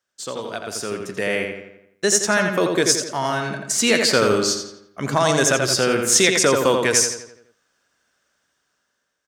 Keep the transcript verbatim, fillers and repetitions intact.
solo episode today, this time focused on C X Os. I'm calling this episode C X O Focus.